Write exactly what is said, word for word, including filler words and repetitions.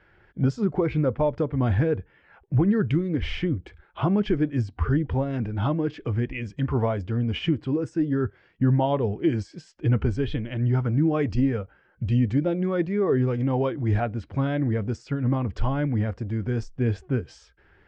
This is a question that popped up in my head. When you're doing a shoot, how much of it is pre-planned and how much of it is improvised during the shoot? So let's say your your model is in a position and you have a new idea. Do you do that new idea, or are you like, you know what, we had this plan, we have this certain amount of time, we have to do this, this, this?